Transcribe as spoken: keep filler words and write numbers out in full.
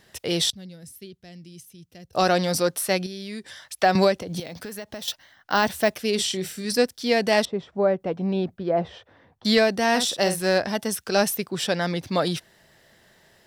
és nagyon szépen díszített, aranyozott szegélyű. Aztán volt egy ilyen közepes árfekvésű fűzött kiadás, és volt egy népies kiadás. Ez, hát ez klasszikusan, amit ma is